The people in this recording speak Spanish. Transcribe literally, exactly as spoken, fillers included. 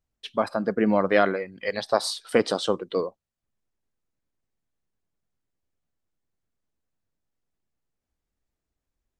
es bastante primordial en, en estas fechas sobre todo.